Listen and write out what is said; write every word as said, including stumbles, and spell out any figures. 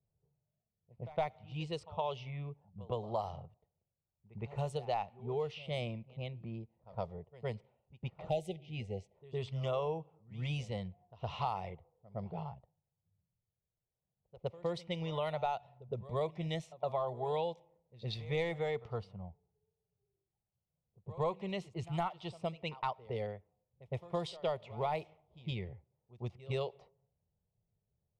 In fact, Jesus calls you beloved. Because of that, your shame can be covered. Friends, because of Jesus, there's no reason to hide from God. The first thing we learn about the brokenness of our world is very, very personal. Brokenness is not just something out there. It first starts right here with guilt